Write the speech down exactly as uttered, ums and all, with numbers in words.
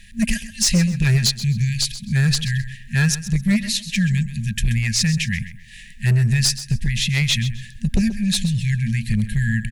The cat is hailed by his august master as the greatest German of the twentieth century, and in this appreciation the populace wholeheartedly concurred.